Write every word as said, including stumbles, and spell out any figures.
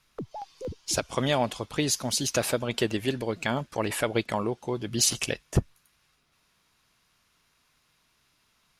Sa première entreprise consiste à fabriquer des vilebrequins pour les fabricants locaux de bicyclettes.